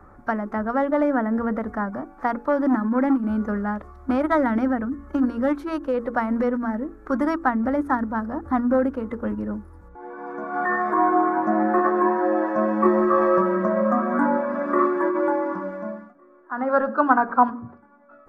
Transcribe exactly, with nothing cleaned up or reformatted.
பல தகவல்களை வழங்குவதற்காக தற்போது நம்முடன் இணைந்துள்ளார். நேர்கள் அனைவரும் இந்நிகழ்ச்சியை கேட்டு பயன்பெறுமாறு புதுகை பண்பலை சார்பாக அன்போடு கேட்டுக்கொள்கிறோம். அனைவருக்கும் வணக்கம்.